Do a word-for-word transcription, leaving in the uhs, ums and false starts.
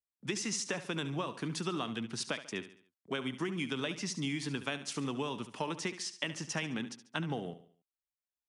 This is Stefan and welcome to the London Perspective, where we bring you the latest news and events from the world of politics, entertainment, and more.